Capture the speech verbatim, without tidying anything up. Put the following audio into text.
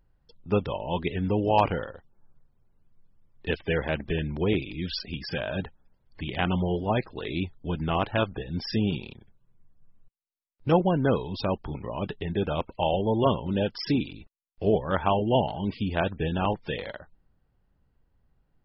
The dog in the water. If there had been waves, he said, the animal likely would not have been seen. No one knows how Poonrod ended up all alone at sea, or how long he had been out there.